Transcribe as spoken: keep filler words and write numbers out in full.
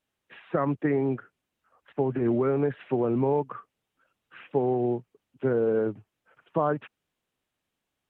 something for the awareness for Almog, for the fight